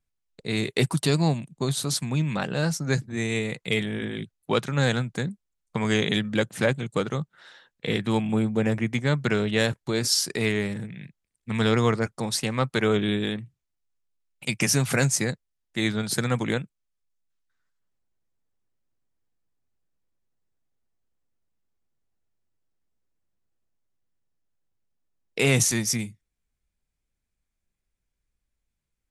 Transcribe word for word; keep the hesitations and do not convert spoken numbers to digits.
Eh, he escuchado como cosas muy malas desde el cuatro en adelante, como que el Black Flag, el cuatro eh, tuvo muy buena crítica, pero ya después, eh, no me logro recordar cómo se llama, pero el, el que es en Francia, que es donde sale Napoleón. Ese sí.